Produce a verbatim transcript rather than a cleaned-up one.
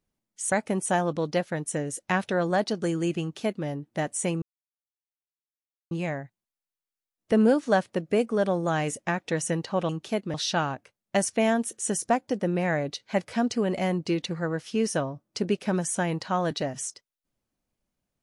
Reconcilable differences after allegedly leaving Kidman that same year. The move left the Big Little Lies actress in total Kidman shock, as fans suspected the marriage had come to an end due to her refusal to become a Scientologist.